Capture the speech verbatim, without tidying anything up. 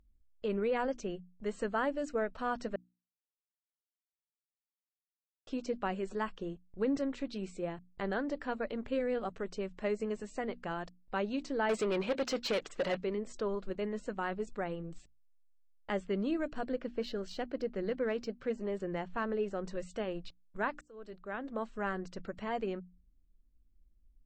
In reality, the survivors were a part of a executed by his lackey, Wyndham Traducia, an undercover imperial operative posing as a Senate guard, by utilizing inhibitor chips that had been installed within the survivors' brains. As the New Republic officials shepherded the liberated prisoners and their families onto a stage, Rax ordered Grand Moff Rand to prepare the